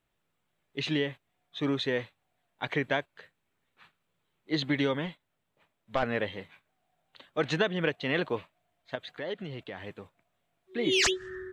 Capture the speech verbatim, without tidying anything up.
इसलिए शुरू से आखिर तक इस वीडियो में बने रहे। और जितना भी मेरे चैनल को सब्सक्राइब नहीं किया है तो प्लीज़